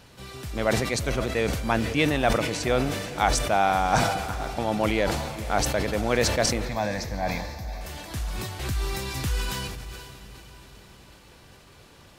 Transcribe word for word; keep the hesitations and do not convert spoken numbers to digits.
Me parece que esto es lo que te mantiene en la profesión hasta, como Molière, hasta que te mueres casi encima del escenario.